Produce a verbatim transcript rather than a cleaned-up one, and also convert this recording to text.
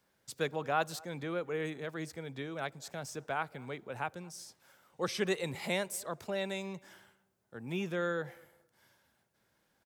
Just be like, well, God's just going to do it, whatever he's going to do, and I can just kind of sit back and wait what happens? Or should it enhance our planning, or neither?